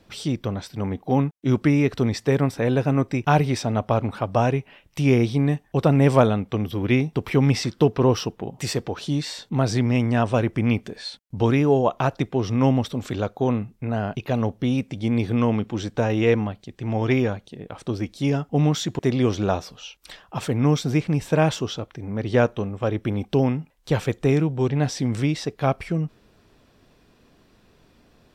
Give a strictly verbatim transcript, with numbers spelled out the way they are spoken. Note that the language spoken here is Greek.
ποιοι των αστυνομικών, οι οποίοι εκ των υστέρων θα έλεγαν ότι άργησαν να πάρουν χαμπάρι τι έγινε όταν έβαλαν τον Δουρή, το πιο μισητό πρόσωπο της εποχής, μαζί με εννιά βαρυπινίτες. Μπορεί ο άτυπος νόμος των φυλακών να ικανοποιεί την κοινή γνώμη που ζητάει αίμα και τιμωρία και αυτοδικία, όμως υπό τελείως λάθος. Αφενός δείχνει θράσος από την μεριά των βαρυπινιτών και αφετέρου μπορεί να συμβεί σε κάποιον